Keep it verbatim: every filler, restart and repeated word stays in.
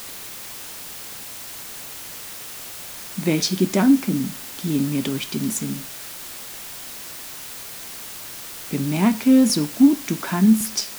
Welche Gedanken gehen mir durch den Sinn? Bemerke so gut du kannst,